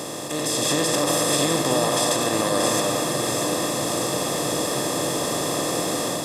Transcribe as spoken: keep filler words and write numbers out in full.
It's just a few blocks to the north.